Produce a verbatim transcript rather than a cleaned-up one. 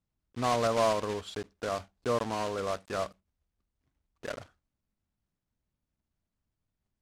Nalle Vauruus sitten ja Jorma Ollilat ja tiedä.